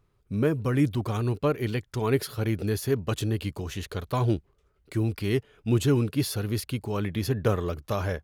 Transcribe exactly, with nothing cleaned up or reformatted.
میں بڑی دکانوں پر الیکٹرانکس خریدنے سے بچنے کی کوشش کرتا ہوں کیونکہ مجھے ان کی سروس کی کوالٹی سے ڈر لگتا ہے۔